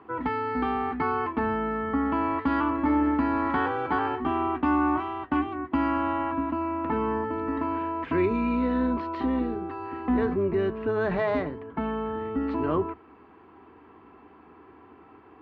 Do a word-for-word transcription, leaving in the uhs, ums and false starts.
Three and two isn't good for the head. It's no